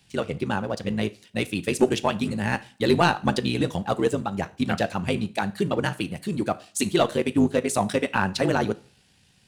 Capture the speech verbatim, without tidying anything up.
ที่เราเห็นขึ้นมาไม่ว่าจะเป็นในในฟีด Facebook โดยเฉพาะอย่างยิ่งนะฮะอย่าลืมว่ามันจะมีเรื่องของอัลกอริทึมบางอย่างที่มันจะทำให้มีการขึ้นมาบนหน้าฟีดเนี่ยขึ้นอยู่กับสิ่งที่เราเคยไปดูเคยไปส่องเคยไปอ่านใช้เวลาอยู่